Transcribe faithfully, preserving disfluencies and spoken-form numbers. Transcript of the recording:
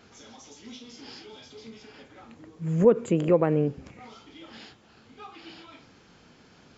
вот ты ебаный